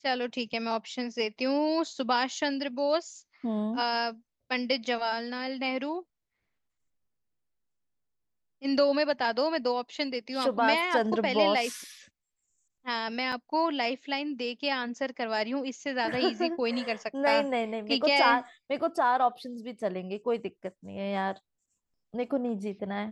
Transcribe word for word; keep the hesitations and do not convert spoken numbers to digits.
चलो ठीक है, मैं ऑप्शंस देती हूँ। सुभाष चंद्र बोस, हम्म। अ, पंडित जवाहरलाल नेहरू। इन दो में बता दो, मैं दो ऑप्शन देती हूँ आपको। मैं सुभाष आपको चंद्र पहले बोस। लाइफ हाँ, मैं आपको लाइफ लाइन दे के आंसर करवा रही हूँ, इससे ज्यादा इजी कोई नहीं कर नहीं सकता। नहीं नहीं, मेरे ठीक को है। चार मेरे को चार ऑप्शंस भी चलेंगे, कोई दिक्कत नहीं है यार। मेरे को नहीं जीतना है।